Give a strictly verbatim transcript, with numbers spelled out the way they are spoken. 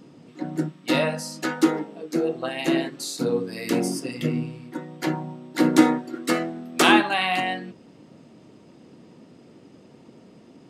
Yes, a good land, so they say.